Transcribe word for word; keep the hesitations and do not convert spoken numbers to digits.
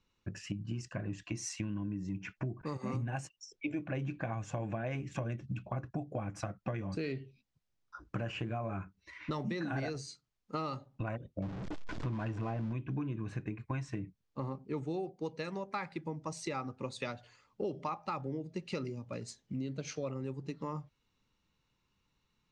é que se diz, cara, eu esqueci o nomezinho. Tipo, é Aham, inacessível para ir de carro, só vai, só entra de quatro por quatro, sabe? Toyota, sei. para chegar lá. Não, E, cara, beleza. Ah, lá é top, mas lá é muito bonito, você tem que conhecer. aham. Eu vou, vou até anotar aqui pra me passear na próxima viagem. Ô, o papo tá bom, eu vou ter que ir ali, rapaz. O menino tá chorando, eu vou ter que dar uma